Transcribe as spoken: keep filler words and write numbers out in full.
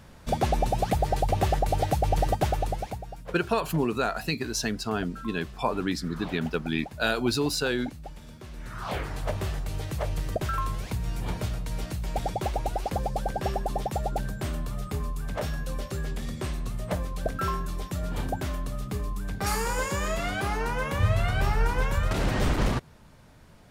But apart from all of that, I think at the same time, you know, part of the reason we did the M W uh, was also